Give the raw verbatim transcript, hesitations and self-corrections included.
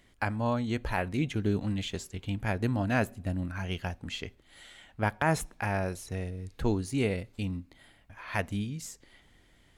اما یه پرده جلوی اون نشسته که این پرده مانع از دیدن اون حقیقت میشه و قصد از توضیح این حدیث